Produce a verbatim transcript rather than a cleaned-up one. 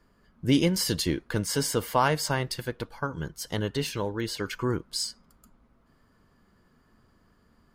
The institute consists of five scientific departments and additional research groups.